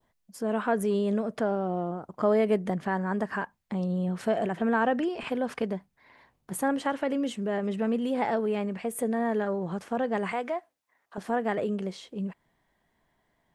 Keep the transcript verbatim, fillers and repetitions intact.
بصراحة دي نقطة قوية جدا فعلا، عندك حق. يعني ف- الافلام العربي حلوة في كده. بس انا مش عارفة ليه مش ب... مش بميل ليها قوي. يعني بحس ان انا لو هتفرج على حاجة هتفرج على انجليش يعني.